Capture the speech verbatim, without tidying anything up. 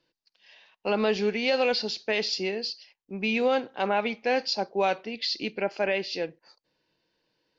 La majoria de les espècies viuen en hàbitats aquàtics i prefereixen